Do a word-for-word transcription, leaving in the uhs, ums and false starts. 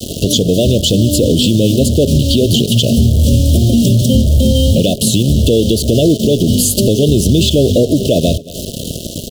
Potrzebowania pszenicy ozimej na składniki odżywcze. Rapsin to doskonały produkt stworzony z myślą o uprawach